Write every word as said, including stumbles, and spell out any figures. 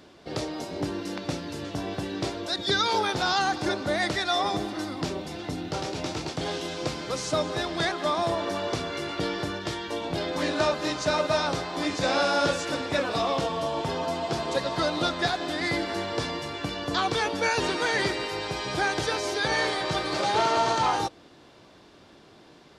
that you and I could make it on through, but something went wrong. We loved each other, we just couldn't get along. Take a good look at me, I'm in misery, can't you see?